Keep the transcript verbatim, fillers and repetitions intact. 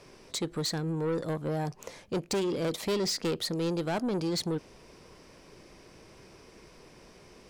til på samme måde at være en del af et fællesskab, som egentlig var dem en lille smule